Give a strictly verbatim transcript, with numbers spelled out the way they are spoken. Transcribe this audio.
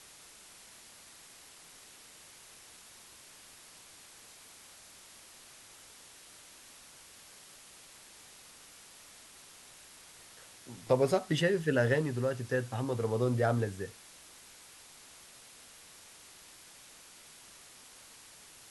طب يا صاحبي، شايف الاغاني دلوقتي بتاعت محمد رمضان دي عامله ازاي؟